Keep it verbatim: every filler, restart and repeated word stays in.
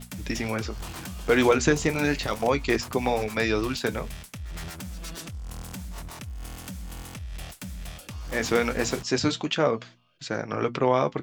Tantísimo eso. Pero igual ustedes tienen el chamoy, que es como medio dulce, ¿no? Eso, eso, eso he escuchado. O sea, no lo he probado